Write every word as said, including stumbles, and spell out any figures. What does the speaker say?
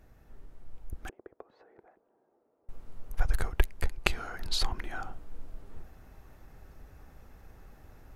Many people say that feather coat can cure insomnia.